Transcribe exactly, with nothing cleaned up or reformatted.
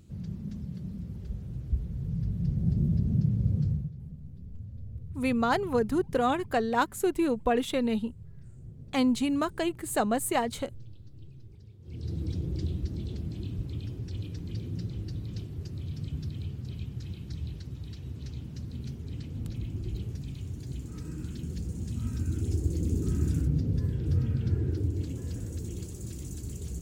વિમાન વધુ ત્રણ કલાક સુધી ઉપડશે નહીં. એન્જિનમાં કંઈક સમસ્યા છે.